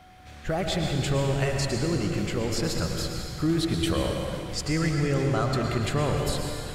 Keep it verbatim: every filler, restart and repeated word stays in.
Traction control and stability control systems, cruise control, steering wheel mounted controls,